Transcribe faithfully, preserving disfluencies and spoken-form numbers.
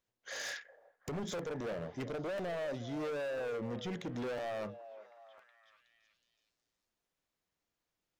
Тому це проблема. І проблема є не тільки для